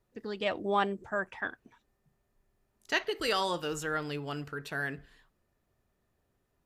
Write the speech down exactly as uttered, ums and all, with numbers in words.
typically get one per turn. Technically, all of those are only one per turn.